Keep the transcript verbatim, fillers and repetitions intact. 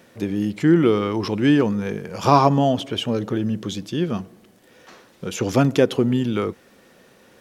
Des véhicules, aujourd'hui, on est rarement en situation d'alcoolémie positive. Sur vingt-quatre mille